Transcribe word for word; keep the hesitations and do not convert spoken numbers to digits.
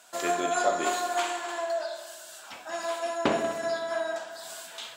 ter dor de cabeça.